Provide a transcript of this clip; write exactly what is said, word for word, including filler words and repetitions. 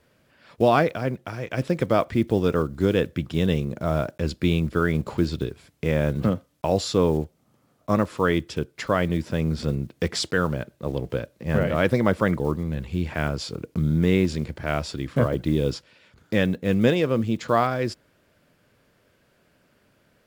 Well, I, I I think about people that are good at beginning uh, as being very inquisitive and huh. also unafraid to try new things and experiment a little bit. And right. I think of my friend Gordon, and he has an amazing capacity for ideas. And and many of them he tries.